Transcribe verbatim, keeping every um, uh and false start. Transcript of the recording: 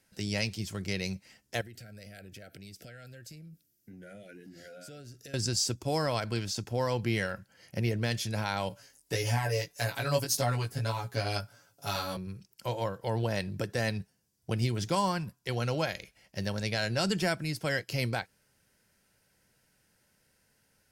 the Yankees were getting every time they had a Japanese player on their team? No, I didn't hear that. So it was, it was a Sapporo, I believe, a Sapporo beer, and he had mentioned how they had it. And I don't know if it started with Tanaka um, or or when, but then when he was gone, it went away. And then when they got another Japanese player, it came back.